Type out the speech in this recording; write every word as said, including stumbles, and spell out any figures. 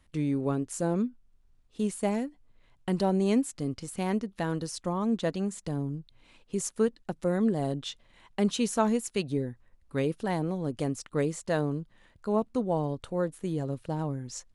"Do you want some?" he said, and on the instant his hand had found a strong jutting stone, his foot a firm ledge, and she saw his figure, grey flannel against grey stone, go up the wall towards the yellow flowers.